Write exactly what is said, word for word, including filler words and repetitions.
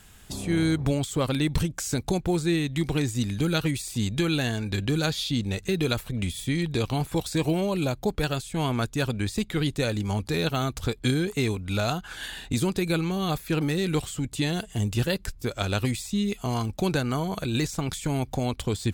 Messieurs, bonsoir. Les B R I C S, composés du Brésil, de la Russie, de l'Inde, de la Chine et de l'Afrique du Sud, renforceront la coopération en matière de sécurité alimentaire entre eux et au-delà. Ils ont également affirmé leur soutien indirect à la Russie en condamnant les sanctions contre ce